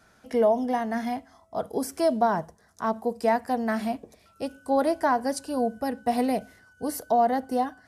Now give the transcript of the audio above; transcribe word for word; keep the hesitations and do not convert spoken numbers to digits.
एक लौंग लाना है और उसके बाद आपको क्या करना है, एक कोरे कागज़ के ऊपर पहले उस औरत या